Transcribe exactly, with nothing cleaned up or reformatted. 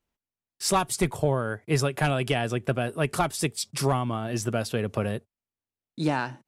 slapstick horror is like kind of like, yeah, it's like the best, like slapstick drama is the best way to put it. Yeah.